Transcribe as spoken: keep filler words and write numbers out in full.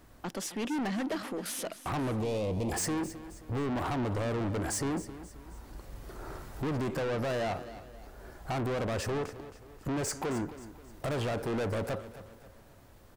التصويري ماهر دهفوس. محمد بن حسين هو محمد هارون بن حسين، ولدي توا ضايع عنده أربع شهور. الناس كل رجعت ولادها